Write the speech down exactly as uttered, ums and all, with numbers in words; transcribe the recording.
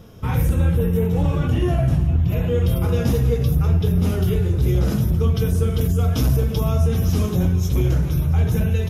I select the game over here. And them take it and them not really care. Come to some mix up at the bars and show them square. I tell them